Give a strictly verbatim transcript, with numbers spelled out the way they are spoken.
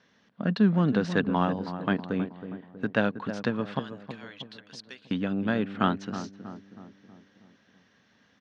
"I do wonder," said Myles, quaintly, "that thou couldst ever find the courage to bespeak a young maid, Francis."